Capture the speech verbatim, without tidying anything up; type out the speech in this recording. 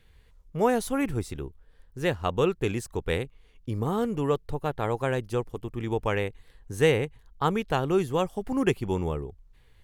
মই আচৰিত হৈছিলো যে হাবল টেলিস্ক'পে ইমান দূৰত থকা তাৰকাৰাজ্যৰ ফটো তুলিব পাৰে যে আমি তালৈ যোৱাৰ সপোনো দেখিব নোৱাৰোঁ!